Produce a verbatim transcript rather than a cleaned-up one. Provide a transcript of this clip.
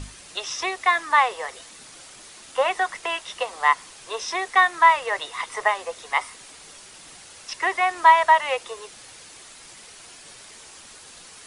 いっしゅうかんまえより。継続定期券はにしゅうかんまえより発売できます。筑前前原駅に